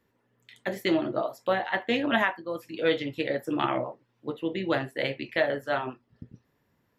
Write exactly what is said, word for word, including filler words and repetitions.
I just didn't want to go. But I think I'm going to have to go to the urgent care tomorrow, which will be Wednesday, because um,